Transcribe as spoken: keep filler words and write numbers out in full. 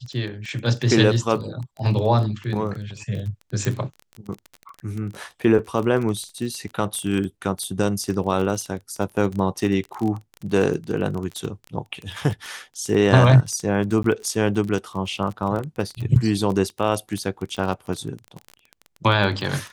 compliqué. Je suis pas Et le spécialiste prob- euh, en droit non plus, ouais. donc euh, je sais, je sais pas. Mhm. Puis le problème aussi, c'est quand tu quand tu donnes ces droits-là, ça, ça fait augmenter les coûts de, de la nourriture. Donc c'est Ah euh, ouais. c'est un double c'est un double tranchant quand même parce que plus ils ont d'espace, plus ça coûte cher à produire. Donc Ouais, ok, ouais.